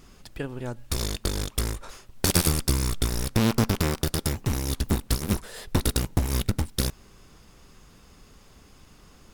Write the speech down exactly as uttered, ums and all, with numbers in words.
Первый ряд.